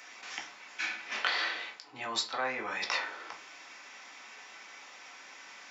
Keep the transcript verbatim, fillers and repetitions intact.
не устраивает.